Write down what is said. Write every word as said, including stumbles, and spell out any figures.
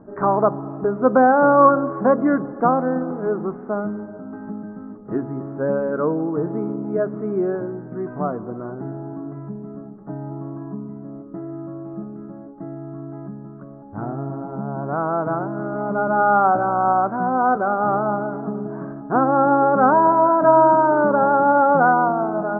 Called up Isabel and said, your daughter is a son. Izzy said, oh, Izzy, yes he is, replied the nun. Da-da-da-da-da-da-da-da.